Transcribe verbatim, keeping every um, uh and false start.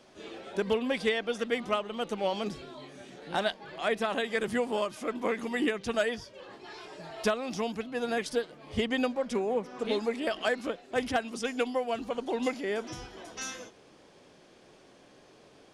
The Bull McCabe is the big problem at the moment. And I thought I'd get a few votes for him for coming here tonight. Donald Trump would be the next, he'd be number two, the Bull McCabe. I'm, I'm canvassing number one for the Bull McCabe.